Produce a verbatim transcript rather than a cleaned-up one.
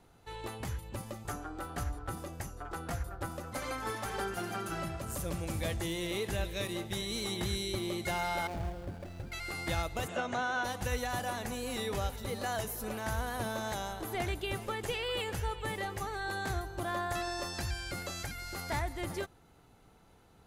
زمونږ ډېره غریبي ده بیا به زما د یارانې واخلي لاسونه زړګې په دې خبره مه خوره ستا د